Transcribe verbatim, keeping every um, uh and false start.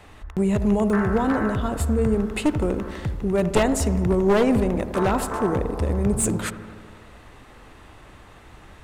We had more than one and a half million people who were dancing, who were raving at the Love Parade. I mean, it's incredible.